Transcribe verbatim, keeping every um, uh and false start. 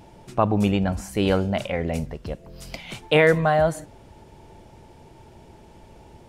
pa bumili ng sale na airline ticket. Air miles